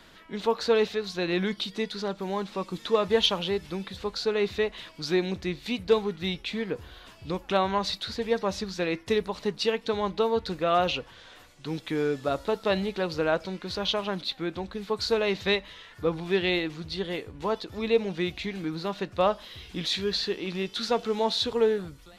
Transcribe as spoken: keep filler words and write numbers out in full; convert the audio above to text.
Une fois que cela est fait, vous allez le quitter tout simplement une fois que tout a bien chargé. Donc une fois que cela est fait, vous allez monter vite dans votre véhicule. Donc là maintenant, si tout s'est bien passé, vous allez téléporter directement dans votre garage. Donc euh, bah pas de panique, là vous allez attendre que ça charge un petit peu. Donc une fois que cela est fait, bah vous verrez, vous direz what, où il est mon véhicule, mais vous en faites pas. Il, il est tout simplement sur le